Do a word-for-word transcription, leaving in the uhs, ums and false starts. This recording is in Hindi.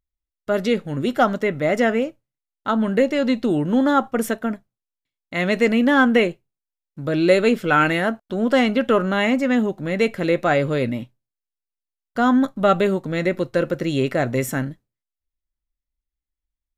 पर जे हुण भी काम ते बह जावे आ मुंडे ते उहदी धूड़ नूं ना अपड़ सकण। एवें ते नहीं ना आंदे, बल्ले बई फलाणिया तूं तां इंज टुरना है जिवें हुक्मे दे खले पाए होए ने। काम बाबे हुक्मे दे पुत्तर भतरीए करदे सन।